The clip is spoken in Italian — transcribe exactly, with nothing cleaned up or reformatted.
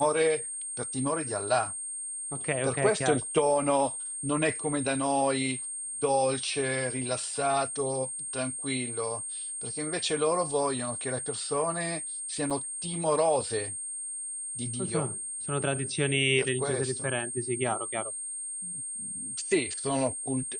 per timore di Allah. Ok, Per ok, questo chiaro. il tono non è come da noi, dolce, rilassato, tranquillo, perché invece loro vogliono che le persone siano timorose di Non so, Dio. sono tradizioni Per religiose questo. differenti, sì, chiaro, chiaro. Sì, sono cult-